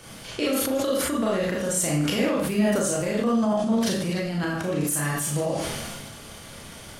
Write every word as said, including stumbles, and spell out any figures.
И во фудбалерката Сенке обвинета за вербално малтретирање на полицаец во